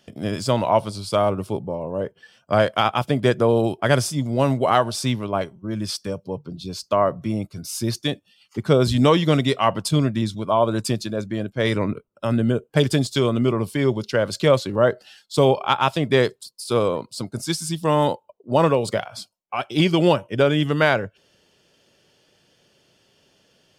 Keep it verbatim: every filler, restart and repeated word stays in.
It's on the offensive side of the football, right? Like I, I think that though, I got to see one wide receiver like really step up and just start being consistent, because you know you're going to get opportunities with all the attention that's being paid on on the paid attention to in the middle of the field with Travis Kelce, right? So I, I think that so, some consistency from one of those guys, either one, it doesn't even matter.